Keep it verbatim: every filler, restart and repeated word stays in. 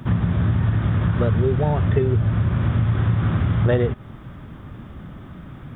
but we want to let it